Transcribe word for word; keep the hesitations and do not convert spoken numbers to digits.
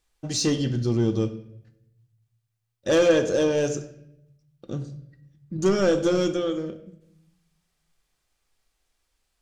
bir şey gibi duruyordu. Evet, evet. Değil mi? Değil mi? Değil mi? Değil mi?